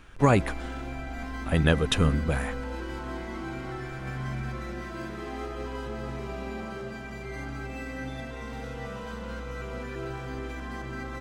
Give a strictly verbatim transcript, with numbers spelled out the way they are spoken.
Reich. I never turned back.